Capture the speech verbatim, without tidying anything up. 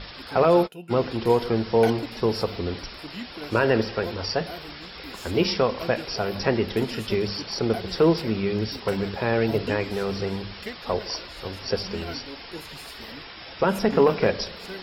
Hello, welcome to Auto-Inform Tool Supplement. My name is Frank Massey, and these short clips are intended to introduce some of the tools we use when repairing and diagnosing faults on systems. So let's take a look at